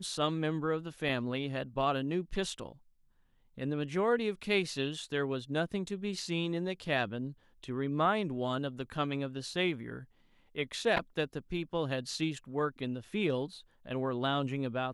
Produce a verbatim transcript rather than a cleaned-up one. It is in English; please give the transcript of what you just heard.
some member of the family had bought a new pistol. In the majority of cases, there was nothing to be seen in the cabin to remind one of the coming of the Savior, except that the people had ceased work in the fields and were lounging about